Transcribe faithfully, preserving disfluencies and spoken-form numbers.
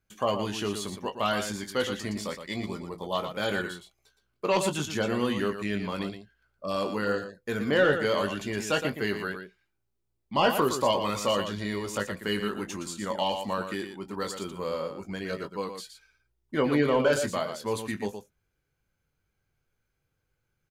probably shows some biases, especially teams like England with a lot of bettors, but also just generally European money, uh, where in America, Argentina's second favorite. My first thought when I saw Argentina was second favorite, which was, you know, off market with the rest of, uh, with many other books, you know, Lionel Messi bias. Most people